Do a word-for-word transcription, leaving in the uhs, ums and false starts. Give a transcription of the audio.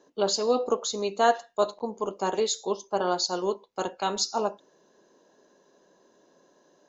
La seua proximitat pot comportar riscos per a la salut per camps electromagnètics.